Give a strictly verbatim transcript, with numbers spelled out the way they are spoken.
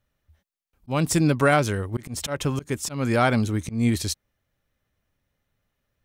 Once in the browser, we can start to look at some of the items we can use to